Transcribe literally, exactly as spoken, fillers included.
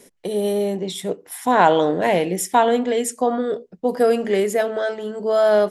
É, deixa eu... Falam, é, eles falam inglês como... Porque o inglês é uma língua